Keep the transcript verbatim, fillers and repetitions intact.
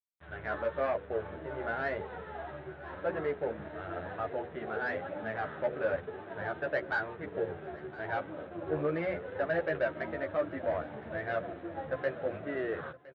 นะครับแล้วก็ปุ่มที่มีมาให้ก็จะมีปุ่มมาโฟกีมาให้นะครับครบเลยนะครับจะแตกต่างที่ปุ่มนะครับปุ่มตัวนี้จะไม่ได้เป็นแบบ mechanical keyboard นะครับจะเป็นปุ่มที่